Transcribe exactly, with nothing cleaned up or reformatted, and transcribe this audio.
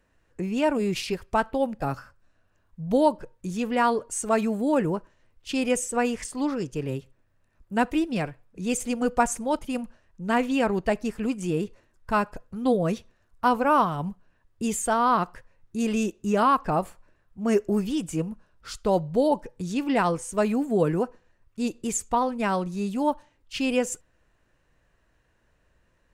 верующих потомках. Бог являл свою волю через своих служителей. Например, если мы посмотрим на веру таких людей, как Ной, Авраам, Исаак или Иаков, мы увидим, что Бог являл свою волю и исполнял ее через